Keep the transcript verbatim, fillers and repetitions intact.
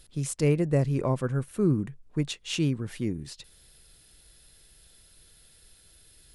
He stated that he offered her food, which she refused.